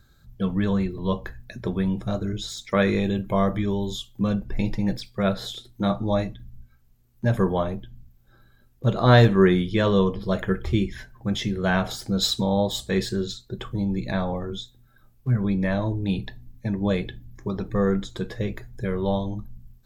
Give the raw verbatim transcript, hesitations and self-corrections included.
You'll really look at the wing feathers, striated barbules, mud painting its breast, not white, never white, but ivory yellowed like her teeth when she laughs in the small spaces between the hours where we now meet and wait for the birds to take their long